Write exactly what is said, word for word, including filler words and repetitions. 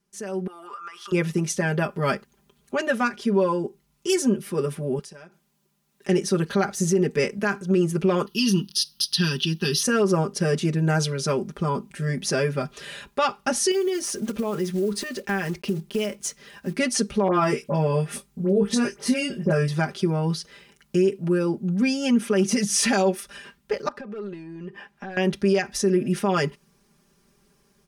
cell wall and making everything stand upright. When the vacuole isn't full of water and it sort of collapses in a bit, that means the plant isn't turgid. Those cells aren't turgid, and as a result the plant droops over. But as soon as the plant is watered and can get a good supply of water to those vacuoles, it will re-inflate itself a bit like a balloon and be absolutely fine.